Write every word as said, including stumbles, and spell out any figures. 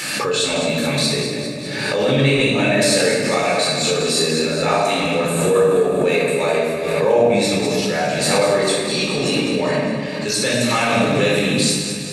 Personal income statement. Eliminating unnecessary products and services and adopting a more affordable way of life are all reasonable strategies. However, it's equally important to spend time on the revenues